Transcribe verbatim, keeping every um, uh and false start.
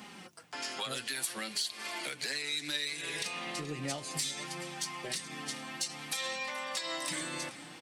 What a difference a day made. Willie Nelson. Okay.